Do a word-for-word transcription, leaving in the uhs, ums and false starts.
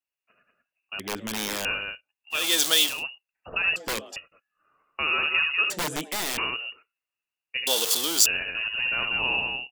get as many, uh, want to get as many booked. Towards the end, Lollapalooza.